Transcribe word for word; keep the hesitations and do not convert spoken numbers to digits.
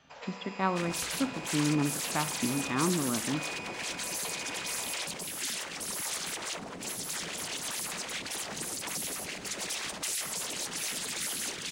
Mister Galloway perfectly remembered fastening down the leather.